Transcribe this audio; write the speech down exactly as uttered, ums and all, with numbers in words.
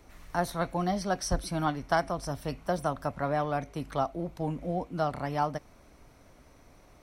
Es reconeix l'excepcionalitat als efectes del que preveu l'article u punt u del Reial Decret.